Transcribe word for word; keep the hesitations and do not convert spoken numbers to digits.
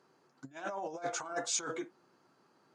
Nano electronic circuit